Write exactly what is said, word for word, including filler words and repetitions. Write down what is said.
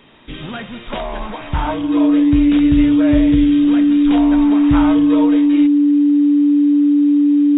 Life is hard, that's why I wrote it anyway. Life is hard, that's why I wrote it.